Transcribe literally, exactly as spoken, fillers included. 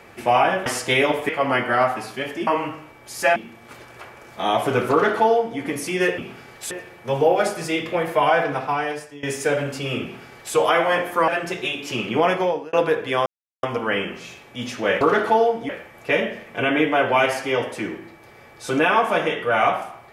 five. Scale on my graph is fifty. Um, seventy. Uh, for the vertical, you can see that the lowest is eight point five and the highest is seventeen. So I went from seven to eighteen. You want to go a little bit beyond the range each way. Vertical, okay, and I made my Y scale two. So now if I hit graph,